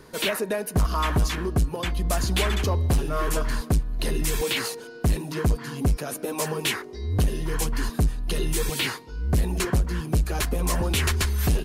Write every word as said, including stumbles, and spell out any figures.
The president Mahama, she no be monkey, but she want chop banana. Kill your body, bend your body, make her spend my money. Kill your body, kill your body, bend your body, make her spend my money.